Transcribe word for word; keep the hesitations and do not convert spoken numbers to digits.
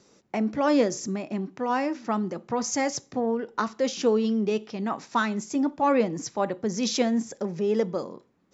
Employers may employ from the process pool after showing they cannot find Singaporeans for the positions available